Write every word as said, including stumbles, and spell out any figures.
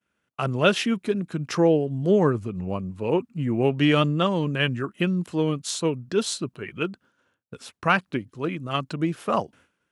Unless you can control more than one vote, you will be unknown and your influence so dissipated as practically not to be felt.